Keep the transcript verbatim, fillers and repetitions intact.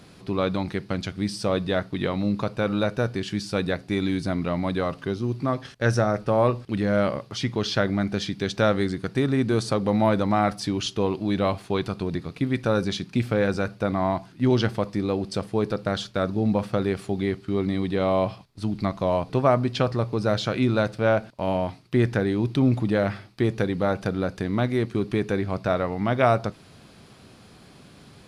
Tulajdonképpen csak visszaadják ugye a munkaterületet, és visszaadják téli üzemre a Magyar Közútnak. Ezáltal ugye a sikosságmentesítést elvégzik a téli időszakban, majd a márciustól újra folytatódik a kivitelezés. Itt kifejezetten a József Attila utca folytatása, tehát Gomba felé fog épülni ugye az útnak a további csatlakozása, illetve a Péteri útunk, ugye Péteri belterületén megépült, Péteri határában megálltak.